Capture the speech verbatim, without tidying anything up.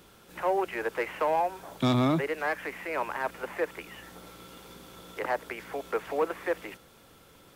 Told you that they saw them. Uh-huh. They didn't actually see them after the fifties. It had to be for, before the fifties.